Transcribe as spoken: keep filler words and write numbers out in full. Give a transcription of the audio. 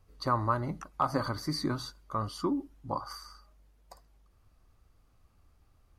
John Money hace ejercicios con su voz.